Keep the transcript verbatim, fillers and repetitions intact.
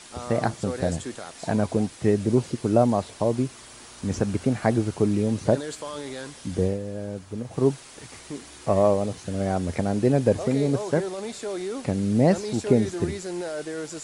ازاي احسن سنة؟ انا كنت دروسي كلها مع صحابي، مثبتين حجز كل يوم سبت، ب... بنخرج. اه وانا في ثانوية عامة كان عندنا درسين يوم السبت، كان ماس وكيمستري.